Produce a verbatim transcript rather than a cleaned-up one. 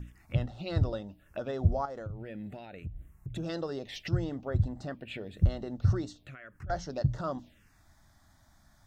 and handling of a wider rim body to handle the extreme braking temperatures and increased tire pressure that come